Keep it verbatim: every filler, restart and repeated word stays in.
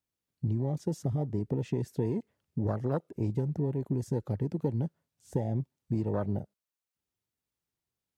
නිවාස සහ දේපළ ශාස්ත්‍රයේ වරලත් ඒජන්තුවරයෙකු ලෙස කටයුතු කරන සෑම් වීරවර්ණ.